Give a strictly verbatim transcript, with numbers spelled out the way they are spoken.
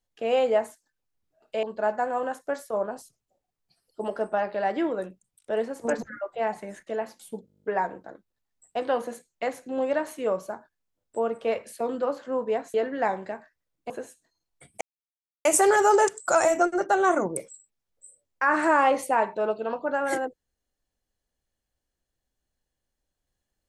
que ellas eh, contratan a unas personas como que para que la ayuden, pero esas personas lo que hacen es que las suplantan. Entonces es muy graciosa porque son dos rubias y él blanca. Entonces, ¿ese no es donde, es donde están las rubias? Ajá, exacto, lo que no me acordaba era de...